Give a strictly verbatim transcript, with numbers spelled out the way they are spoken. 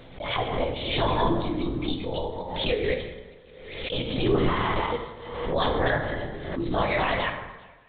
that has shown to the people, period. If you had one person who saw your eye out,